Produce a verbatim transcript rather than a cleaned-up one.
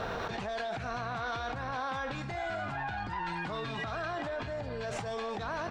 ಧರ ಹಾರಾಡಿದೆ ಹೊಂಬಾನವೆಲ್ಲ ಸಂಗಾತಿ